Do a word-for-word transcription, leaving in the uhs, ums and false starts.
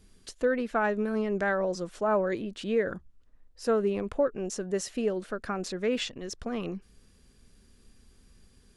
thirty-five million barrels of flour each year, so the importance of this field for conservation is plain.